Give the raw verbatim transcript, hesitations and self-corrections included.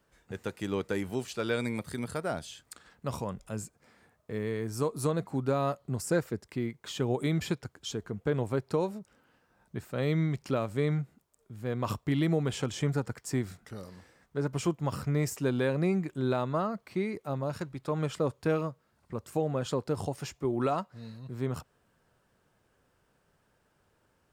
את כאילו, את העיבוב של הלרנינג מתחיל מחדש. נכון, אז אה, זו, זו נקודה נוספת, כי כשרואים שת, שקמפיין עובד טוב, לפעמים מתלהבים ומכפילים או משלשים את התקציב. כן. וזה פשוט מכניס ללרנינג, למה? כי המערכת פתאום יש לה יותר פלטפורמה, יש לה יותר חופש פעולה, mm-hmm. והיא